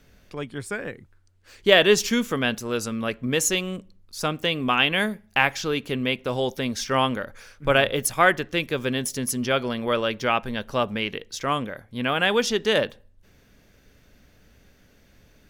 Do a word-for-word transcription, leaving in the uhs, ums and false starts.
like you're saying. Yeah, it is true for mentalism. Like missing something minor actually can make the whole thing stronger. But I, it's hard to think of an instance in juggling where like dropping a club made it stronger, you know, and I wish it did.